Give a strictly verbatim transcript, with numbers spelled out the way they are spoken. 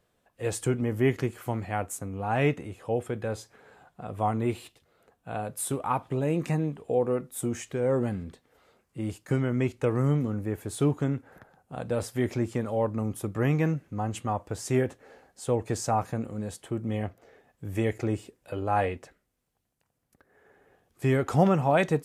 Es tut mir wirklich vom Herzen leid. Ich hoffe, das äh, war nicht äh, zu ablenkend oder zu störend. Ich kümmere mich darum und wir versuchen, äh, das wirklich in Ordnung zu bringen. Manchmal passiert solche Sachen und es tut mir wirklich leid. Wir kommen heute